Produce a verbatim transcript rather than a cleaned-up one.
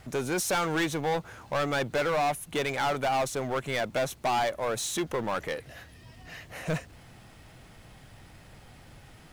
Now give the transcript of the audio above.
Does this sound reasonable, or am I better off getting out of the house and working at Best Buy or a supermarket?